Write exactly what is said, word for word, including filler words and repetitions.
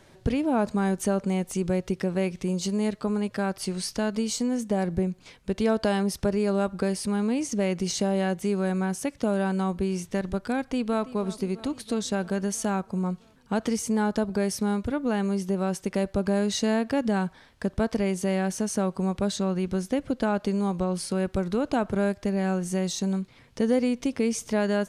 Privātmāju celtniecībai tika veikti inženierkomunikāciju uzstādīšanas darbi, bet jautājums par ielu apgaismojuma izveidi šajā dzīvojamā sektorā nav bijis darba kārtībā kopš divtūkstošā gada sākuma. Atrisināt apgaismojuma problēmu izdevās tikai pagājušajā gadā, kad patreizējā sasaukuma pašvaldības deputāti nobalsoja par dotā projekta realizēšanu. Tad arī tika izstrādāts